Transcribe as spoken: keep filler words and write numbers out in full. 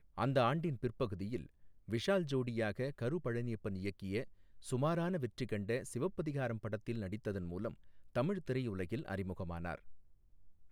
அந்த ஆண்டின் பிற்பகுதியில், விஷால் ஜோடியாக கரு பழனியப்பன் இயக்கிய சுமாரான வெற்றி கண்ட சிவப்பதிகாரம் படத்தில் நடித்ததன் மூலம் தமிழ் திரையுலகில் அறிமுகமானார்.